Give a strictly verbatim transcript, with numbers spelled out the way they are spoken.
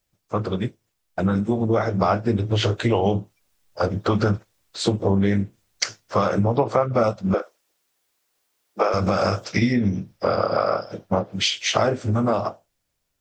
الفتره دي. انا اليوم الواحد بعدي ال اتناشر كيلو عوم التوتال الصبح والليل. فالموضوع فعلا بقى بقى, بقى, بقى تقيل. بقى مش مش عارف ان انا